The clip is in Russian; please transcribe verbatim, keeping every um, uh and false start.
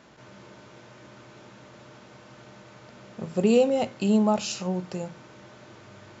время и маршруты